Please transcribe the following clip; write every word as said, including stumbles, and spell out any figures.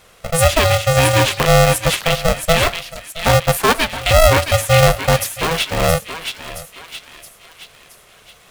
Sicherlich werde ich dann das Gespräch mit sehr, doch bevor wir beginnen, würde ich Sie noch kurz vorstellen.